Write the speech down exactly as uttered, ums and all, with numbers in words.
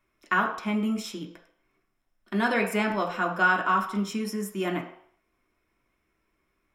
out tending sheep. Another example of how God often chooses the un-